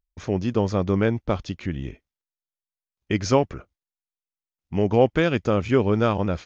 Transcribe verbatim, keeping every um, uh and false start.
approfondie dans un domaine particulier. Exemple. Mon grand-père est un vieux renard en Afrique.